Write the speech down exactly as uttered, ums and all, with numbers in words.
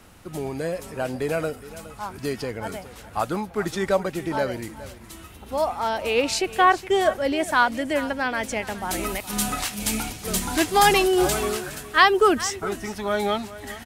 മൂന്ന് രണ്ടിനാണ് ജയിച്ചേക്കണത്. അതും പിടിച്ചിരിക്കാൻ പറ്റിയിട്ടില്ല അവര്. അപ്പോ ഏഷ്യക്കാർക്ക് വലിയ സാധ്യത ഉണ്ടെന്നാണ് ആ ചേട്ടൻ പറയുന്നത്. Good morning. I am good.